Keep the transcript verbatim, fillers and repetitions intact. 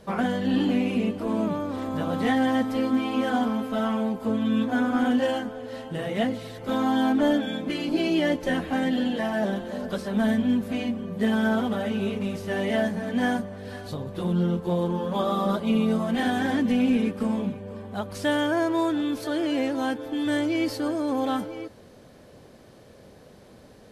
عليكم درجات يرفعكم أعلى لا يشقى من به يتحلى قسما في الدارين سيهنى صوت القراء يناديكم أقسام صيغت ميسورة